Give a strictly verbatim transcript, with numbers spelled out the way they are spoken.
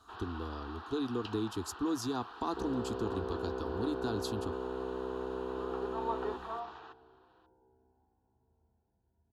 lucrărilor de aici, explozia, patru muncitori din păcate au murit, alți cinci au